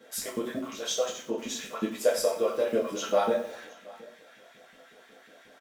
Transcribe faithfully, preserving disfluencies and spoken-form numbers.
budynku Grzeczności Publicznej w Podjęcach są doterminowo używane.